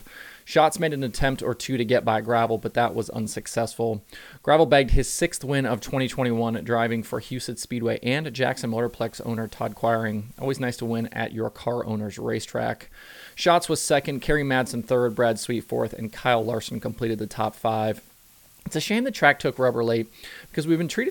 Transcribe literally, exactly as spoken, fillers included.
Schatz made an attempt or two to get by Gravel, but that was unsuccessful. Gravel bagged his sixth win of twenty twenty-one, driving for Huset's Speedway and Jackson Motorplex owner Todd Quiring. Always nice to win at your car owner's racetrack. Schatz was second, Kerry Madsen third, Brad Sweet fourth, and Kyle Larson completed the top five. It's a shame the track took rubber late because we've been treated